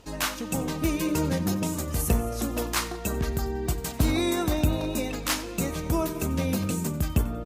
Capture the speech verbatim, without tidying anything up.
Sexual healing, sexual healing is good for me.